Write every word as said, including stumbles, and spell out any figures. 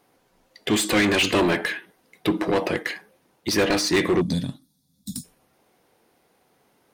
"Tu stoi nasz domek, tu płotek i zaraz jego rudera."